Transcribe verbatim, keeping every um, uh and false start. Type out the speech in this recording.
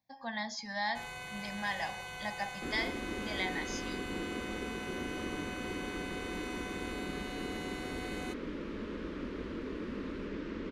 con la ciudad de Malabo, la capital de la nación.